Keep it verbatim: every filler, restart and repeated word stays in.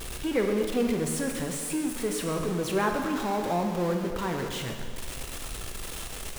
Peter, when he came to the surface, seized this rope and was rapidly hauled on board the pirate ship.